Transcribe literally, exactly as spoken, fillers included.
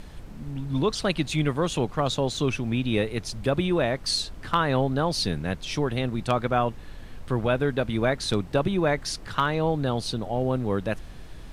looks like it's universal across all social media. It's W X Kyle Nelson. That's shorthand we talk about for weather, W X. So W X Kyle Nelson, all one word. That's